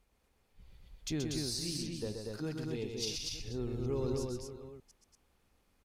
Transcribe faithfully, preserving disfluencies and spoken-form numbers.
To see the good witch who rules